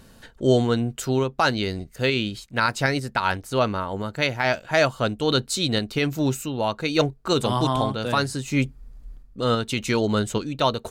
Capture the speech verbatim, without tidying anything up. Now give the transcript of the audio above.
我们除了扮演可以拿枪一直打人之外嘛，我们可以还有还有很多的技能天赋树啊，可以用各种不同的方式去、哦、呃解决我们所遇到的